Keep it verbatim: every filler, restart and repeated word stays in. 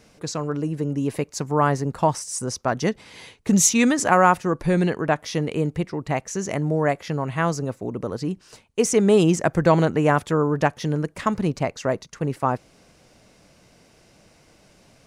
focus on relieving the effects of rising costs this budget. Consumers are after a permanent reduction in petrol taxes and more action on housing affordability. S M Es are predominantly after a reduction in the company tax rate to twenty-five percent.